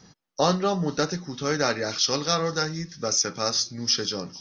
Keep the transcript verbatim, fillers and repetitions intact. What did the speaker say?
آن را مدت کوتاهی در یخچال قرار دهید و سپس نوش جان کنید.